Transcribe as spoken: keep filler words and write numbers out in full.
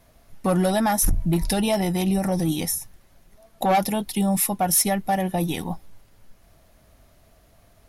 Por lo demás, victoria de Delio Rodríguez. Cuatro Triunfo parcial para el gallego.